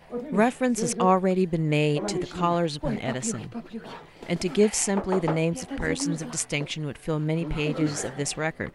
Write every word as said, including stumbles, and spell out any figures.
Reference has already been made to the collars upon Edison, and to give simply the names of persons of distinction would fill many pages of this record.